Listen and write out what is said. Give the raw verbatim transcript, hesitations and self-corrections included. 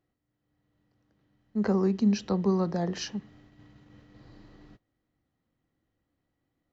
галыгин что было дальше